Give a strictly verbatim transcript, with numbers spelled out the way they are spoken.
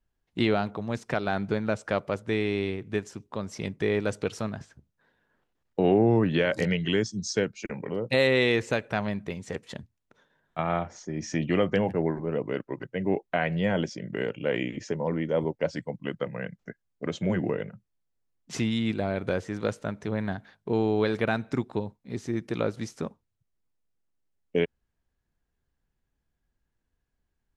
y van como escalando en las capas de, del subconsciente de las personas. Oh, ya, en inglés Inception, ¿verdad? Exactamente, Inception. Ah, sí, sí, yo la tengo que volver a ver porque tengo añales sin verla y se me ha olvidado casi completamente, pero es muy buena. Sí, la verdad sí es bastante buena. O El Gran Truco, ¿ese te lo has visto?